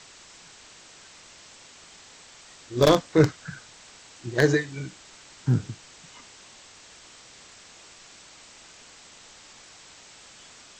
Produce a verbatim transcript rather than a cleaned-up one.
الله! أنتِ عايزة إيه دلوقتي؟